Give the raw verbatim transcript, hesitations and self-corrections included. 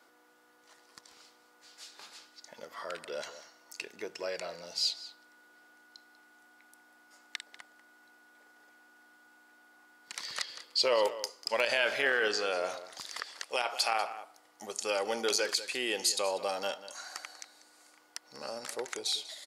Kind of hard to get good light on this. So what I have here is a laptop with uh, Windows X P installed on it. Come on, focus.